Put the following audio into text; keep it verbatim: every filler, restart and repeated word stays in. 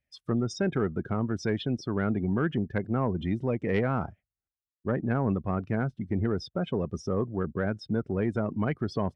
from the center of the conversation surrounding emerging technologies like A I. Right now on the podcast, you can hear a special episode where Brad Smith lays out Microsoft